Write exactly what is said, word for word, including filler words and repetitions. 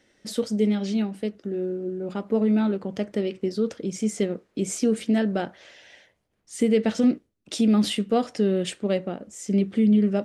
source d'énergie, en fait, le, le rapport humain, le contact avec les autres. Et si, c'est, et si au final, bah, c'est des personnes qui m'insupportent, euh, je pourrais pas. Ce n'est plus une, ulva-